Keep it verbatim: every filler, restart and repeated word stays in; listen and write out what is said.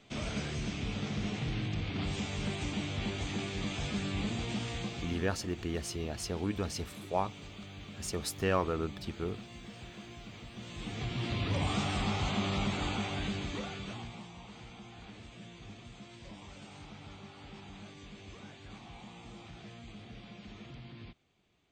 L'hiver, c'est des pays assez, assez rudes, assez froids, assez austères même un petit peu.